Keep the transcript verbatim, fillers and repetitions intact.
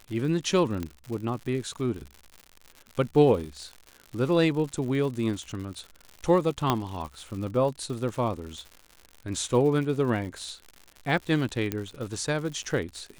Even the children would not be excluded. But boys, little able to wield the instruments, tore the tomahawks from the belts of their fathers, and stole into the ranks, apt imitators of the savage traits